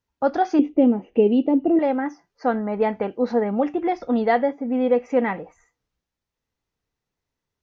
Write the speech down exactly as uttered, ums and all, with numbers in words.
Otros sistemas que evitan problemas son mediante el uso de múltiples unidades bidireccionales.